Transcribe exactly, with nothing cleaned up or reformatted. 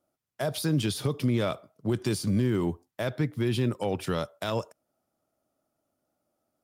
Epson just hooked me up with this new Epic Vision Ultra L